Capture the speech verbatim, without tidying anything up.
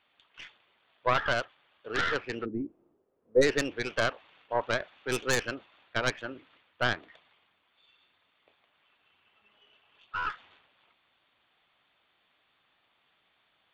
Water reaches into the basin filter of a filtration collection tank.